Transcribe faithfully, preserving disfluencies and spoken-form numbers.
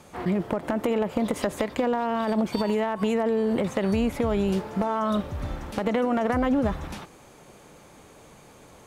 Es importante que la gente se acerque a la, a la municipalidad, pida el, el servicio y va, va a tener una gran ayuda.